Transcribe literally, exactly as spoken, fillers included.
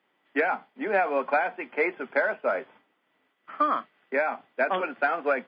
Yeah, you have a classic case of parasites. Huh. Yeah, that's oh. what it sounds like